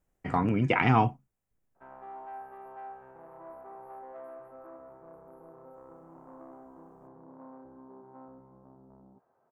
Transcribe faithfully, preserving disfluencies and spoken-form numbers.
Còn Nguyễn Trãi không?